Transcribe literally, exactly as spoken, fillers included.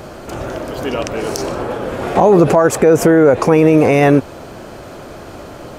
Just need updated. All of the parts go through a cleaning and